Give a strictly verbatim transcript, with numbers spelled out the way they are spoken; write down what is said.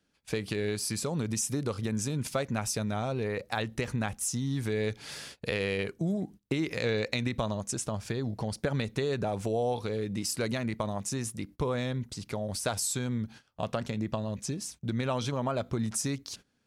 Fait que c'est ça, on a décidé d'organiser une fête nationale euh, alternative euh, euh, ou et euh, indépendantiste en fait, où qu'on se permettait d'avoir euh, des slogans indépendantistes, des poèmes, puis qu'on s'assume en tant qu'indépendantiste, de mélanger vraiment la politique